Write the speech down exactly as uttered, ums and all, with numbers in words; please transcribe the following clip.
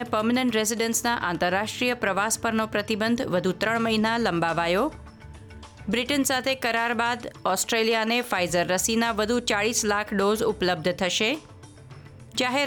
Permanent રેસિડન્ટ્સના આંતરરાષ્ટ્રીય પ્રવાસ પરનો પ્રતિબંધ વધુ ત્રણ મહિના લંબાવાયો. બ્રિટન સાથે કરાર બાદ ઓસ્ટ્રેલિયાને ફાઇઝર રસીના વધુ ચાળીસ લાખ ડોઝ ઉપલબ્ધ થશે. જાહેર